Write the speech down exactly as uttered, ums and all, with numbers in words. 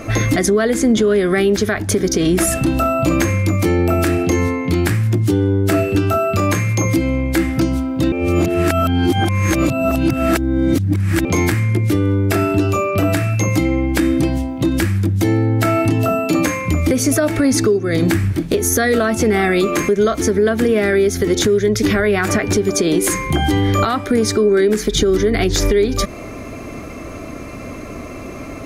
as well as enjoy a range of activities. This is our preschool room. It's so light and airy, with lots of lovely areas for the children to carry out activities. Our preschool room is for children aged three to